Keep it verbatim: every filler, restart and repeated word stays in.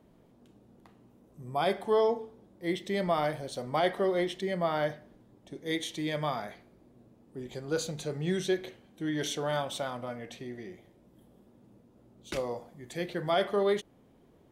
Micro H D M I, that's a micro H D M I to H D M I, where you can listen to music through your surround sound on your T V. So you take your micro H D M I